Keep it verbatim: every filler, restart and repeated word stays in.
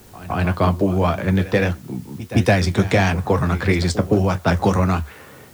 ainakaan puhua. En nyt tiedä, pitäisikökään koronakriisistä puhua tai korona